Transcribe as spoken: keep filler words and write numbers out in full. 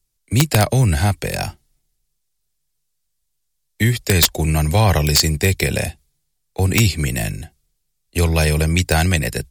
Mitä on häpeä? Yhteiskunnan vaarallisin tekele on ihminen, jolla ei ole mitään menetettävää.